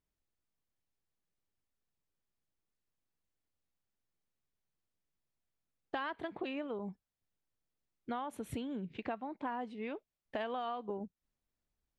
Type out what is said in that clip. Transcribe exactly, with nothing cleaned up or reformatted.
Tá tranquilo. Nossa, sim, fica à vontade, viu? Até logo.